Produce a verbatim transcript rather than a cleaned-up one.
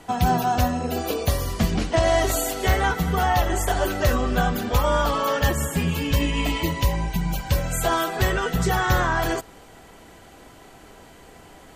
Es que la fuerza de un amor así sabe luchar.